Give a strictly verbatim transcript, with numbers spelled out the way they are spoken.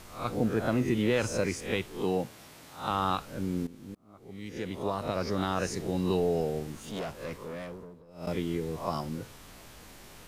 completamente diversa rispetto a um, una community abituata a ragionare secondo fiat, ecco, euro, dollari o pound.